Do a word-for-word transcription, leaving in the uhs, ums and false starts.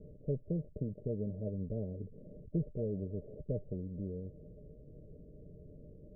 Her first two children having died, this boy was especially dear.